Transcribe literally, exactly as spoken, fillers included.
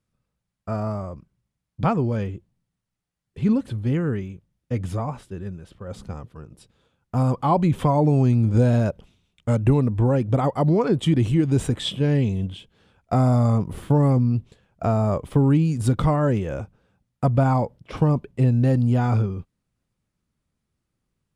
Um, by the way, he looked very exhausted in this press conference. Uh, I'll be following that uh, during the break, but I, I wanted you to hear this exchange uh, from uh, Fareed Zakaria about Trump and Netanyahu.